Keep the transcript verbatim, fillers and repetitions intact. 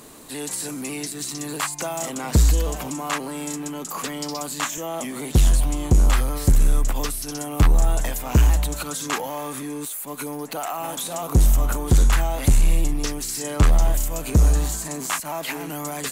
It's to me, this nigga stop. And I still put my lean in the cream, watch it drop. You can catch me in the hood, still posted on a lot. If I had to cut you off, you was fucking with the ops. Dog was fucking with the cops, and he ain't even say a lot. Fuck it, let's just change the topic. Kinda right.